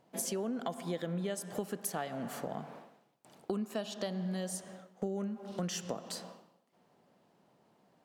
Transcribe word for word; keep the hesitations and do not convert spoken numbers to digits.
auf Jeremias Prophezeiung vor. Unverständnis, Hohn und Spott.